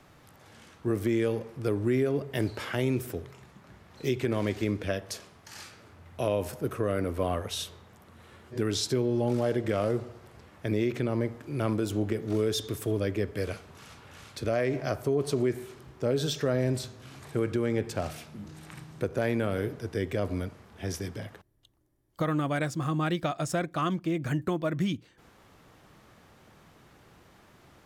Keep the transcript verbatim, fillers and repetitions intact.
reveal the real and painful economic impact of the coronavirus. There is still a long way to go, and the economic numbers will get worse before they get better. Today, our thoughts are with those Australians who are doing it tough, but they know that their government has their back. Corona virus महामारी का असर काम के घंटों पर भी